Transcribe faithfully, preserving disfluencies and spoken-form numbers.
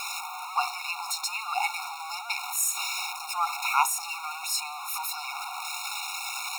what you're able to do, and it limits your capacity in order to fulfill your purpose.